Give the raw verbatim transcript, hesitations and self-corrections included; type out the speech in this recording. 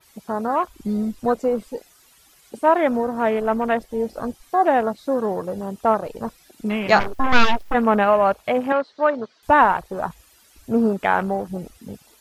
sanoa. Mm. Mutta siis sarjamurhaajilla monesti just on todella surullinen tarina. Niin. Ja on semmoinen olo, että ei he olisi voinut päätyä mihinkään muuhun